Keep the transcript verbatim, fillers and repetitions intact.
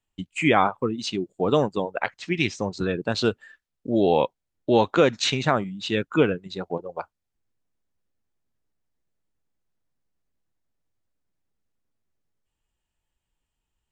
聚啊，或者一起活动这种的 activities 这种之类的。但是我我更倾向于一些个人的一些活动吧。